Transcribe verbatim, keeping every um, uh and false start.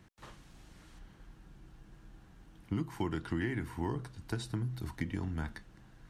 Look for the creative work The Testament of Gideon Mack.